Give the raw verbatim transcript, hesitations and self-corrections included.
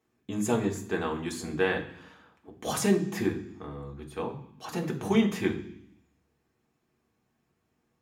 인상했을 때 나온 뉴스인데 뭐 퍼센트, 어, 그죠? 퍼센트 포인트